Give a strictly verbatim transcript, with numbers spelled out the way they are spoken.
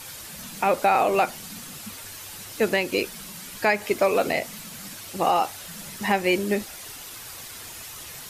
alkaa olla jotenkin kaikki tollanen vaan hävinnyt.